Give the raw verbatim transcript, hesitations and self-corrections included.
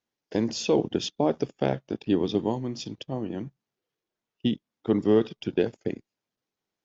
And so, despite the fact that he was a Roman centurion, he converted to their faith.